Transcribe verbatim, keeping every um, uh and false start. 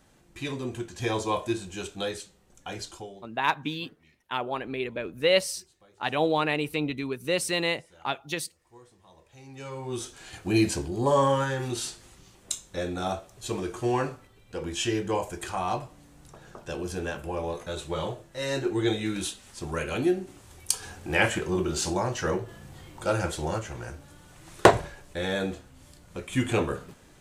Peeled them, took the tails off. This is just nice, ice cold. On that beat, I want it made about this. I don't want anything to do with this in it. I just... Of course, some jalapenos. We need some limes. And uh, some of the corn that we shaved off the cob that was in that boil as well. And we're going to use some red onion. Naturally, a little bit of cilantro. Gotta have cilantro, man. And a cucumber.